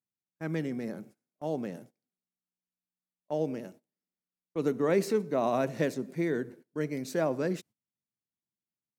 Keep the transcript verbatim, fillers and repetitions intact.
How many men? All men. All men. For the grace of God has appeared, bringing salvation